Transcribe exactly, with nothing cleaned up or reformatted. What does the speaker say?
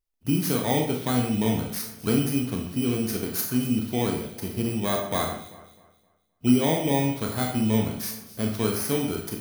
These are all defining moments, ranging from feelings of extreme euphoria to hitting rock bottom. We all long for happy moments, and for a shoulder to